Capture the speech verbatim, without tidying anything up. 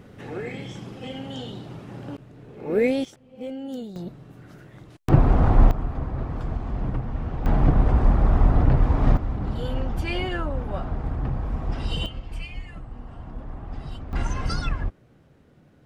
Where's the knee? Where's the knee? Ying two. Ying two.